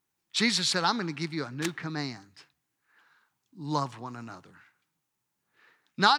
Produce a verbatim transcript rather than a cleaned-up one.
Jesus said, I'm going to give you a new command. Love one another. Not